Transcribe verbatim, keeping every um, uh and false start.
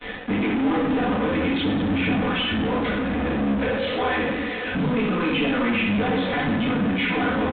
Making more obligations and showers to open, and that's why moving regeneration guys haven't turned the trial.